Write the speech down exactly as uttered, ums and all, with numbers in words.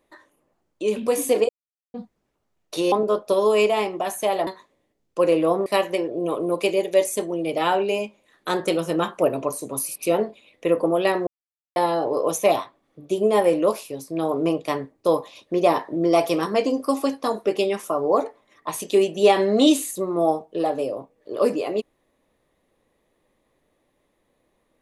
y después se ve que en el fondo todo era en base a la por el hombre dejar de no, no querer verse vulnerable ante los demás, bueno, por su posición, pero como la mujer, o, o sea, digna de elogios, no, me encantó. Mira, la que más me tincó fue esta Un pequeño favor, así que hoy día mismo la veo, hoy día mismo.